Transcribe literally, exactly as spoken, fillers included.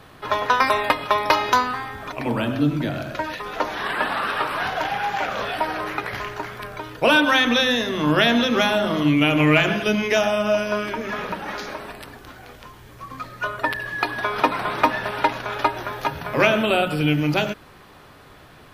I'm a rambling guy. Well, I'm rambling, rambling round. I'm a rambling guy. I ramble out to different times.